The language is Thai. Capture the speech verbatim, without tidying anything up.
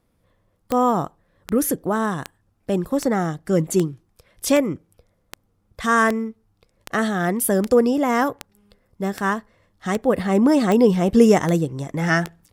ก็รู้สึกว่าเป็นโฆษณาเกินจริงเช่นทานอาหารเสริมตัวนี้แล้วนะคะหายปวดหายเมื่อยหายเหนื่อยหายเพลียอะไรอย่างเงี้ยนะคะ